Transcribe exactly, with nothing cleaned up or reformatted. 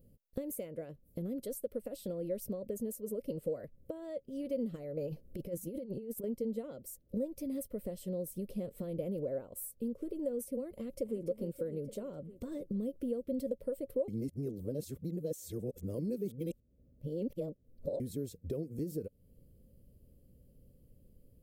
I'm Sandra, and I'm just the professional your small business was looking for. But you didn't hire me because you didn't use LinkedIn Jobs. LinkedIn has professionals you can't find anywhere else, including those who aren't actively looking for a new job, but might be open to the perfect role. Users don't visit